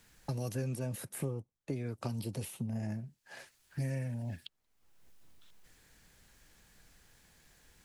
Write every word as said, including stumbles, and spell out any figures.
あの、全然普通っていう感じですね。ええ